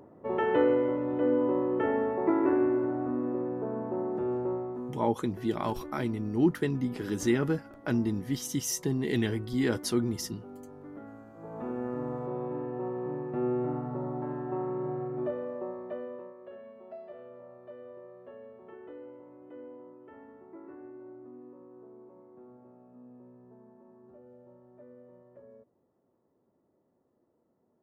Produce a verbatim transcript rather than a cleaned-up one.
Brauchen wir auch eine notwendige Reserve an den wichtigsten Energieerzeugnissen.